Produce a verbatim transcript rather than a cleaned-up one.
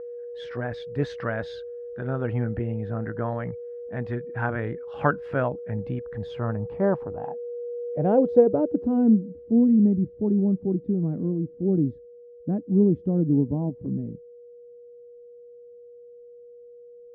stress, distress that another human being is undergoing, and to have a heartfelt and deep concern and care for that. And I would say about the time, forty, maybe forty-one, forty-two, in my early forties, that really started to evolve for me.